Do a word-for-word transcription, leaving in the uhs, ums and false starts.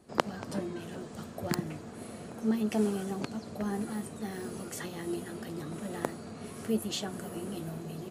watermelon pakwan. Kumain kami ngayon ng pakwan at uh, huwag sayangin ang kanyang balat. Pwede siyang gawing inumin.